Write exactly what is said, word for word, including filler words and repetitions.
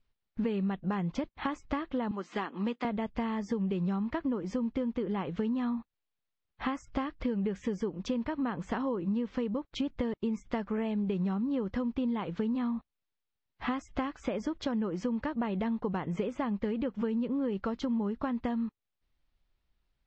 Về mặt bản chất, hashtag là một dạng metadata dùng để nhóm các nội dung tương tự lại với nhau. Hashtag thường được sử dụng trên các mạng xã hội như Facebook, Twitter, Instagram để nhóm nhiều thông tin lại với nhau. Hashtag sẽ giúp cho nội dung các bài đăng của bạn dễ dàng tới được với những người có chung mối quan tâm.